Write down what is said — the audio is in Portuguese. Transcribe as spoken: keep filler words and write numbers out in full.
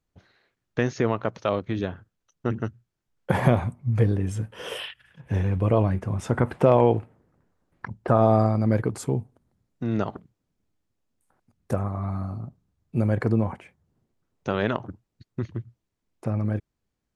Pensei uma capital aqui já. Beleza. É, bora lá então. Essa capital tá na América do Sul? Não, Tá na América do Norte? também não. Tá na América.